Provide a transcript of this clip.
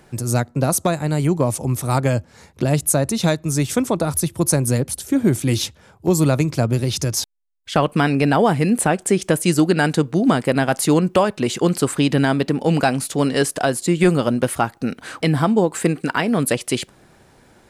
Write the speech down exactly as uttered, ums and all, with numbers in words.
und sagten das bei einer YouGov-Umfrage. Gleichzeitig halten sich fünfundachtzig Prozent selbst für höflich. Ursula Winkler berichtet. Schaut man genauer hin, zeigt sich, dass die sogenannte Boomer-Generation deutlich unzufriedener mit dem Umgangston ist als die jüngeren Befragten. In Hamburg finden einundsechzig